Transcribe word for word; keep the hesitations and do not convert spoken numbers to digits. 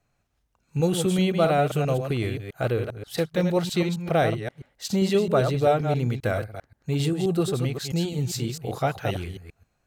मौसुमि बारा जुनाव फैयो आरो सेप्टेम्बरसिम फ्राय स्निजौ बाजिबा मिलिमिटार (नैजिगु दशमिक स्नि इन्सि) अखा थायो।